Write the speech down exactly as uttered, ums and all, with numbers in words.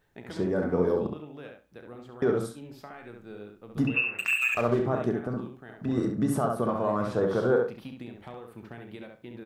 Seyargalayalım. Gidiyoruz. Arabayı park ettim. Bir, bir saat sonra falan aşağı yukarı